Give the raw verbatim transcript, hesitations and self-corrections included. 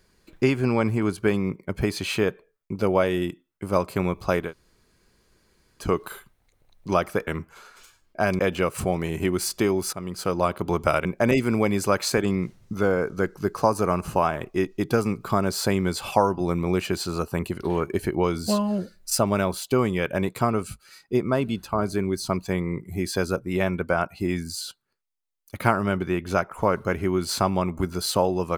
Even when he was being a piece of shit, the way Val Kilmer played it took like the M and edge off for me. He was still something so likable about it. And, and even when he's like setting the, the, the closet on fire, it, it doesn't kind of seem as horrible and malicious as I think if it, or if it was well, someone else doing it. And it kind of, it maybe ties in with something he says at the end about his, I can't remember the exact quote, but he was someone with the soul of a